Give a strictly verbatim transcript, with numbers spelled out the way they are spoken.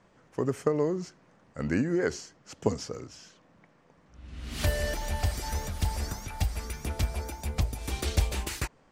for the fellows and the U S sponsors.